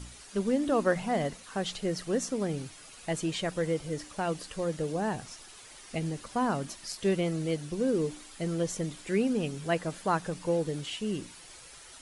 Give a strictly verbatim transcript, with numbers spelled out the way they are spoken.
The wind overhead hushed his whistling as he shepherded his clouds toward the west, and the clouds stood in mid-blue and listened dreaming like a flock of golden sheep.